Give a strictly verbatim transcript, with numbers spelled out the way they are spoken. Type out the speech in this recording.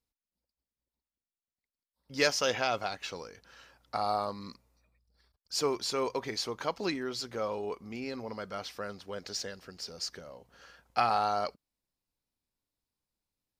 Yes, I have actually. Um, so so okay, so a couple of years ago, me and one of my best friends went to San Francisco. Uh,